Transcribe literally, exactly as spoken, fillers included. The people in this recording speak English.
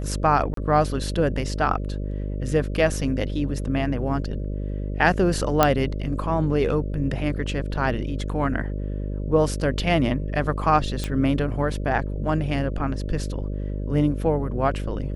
the spot where Groslow stood, they stopped, as if guessing that he was the man they wanted. Athos alighted and calmly opened the handkerchief tied at each corner, whilst D'Artagnan, ever cautious, remained on horseback, one hand upon his pistol, leaning forward watchfully.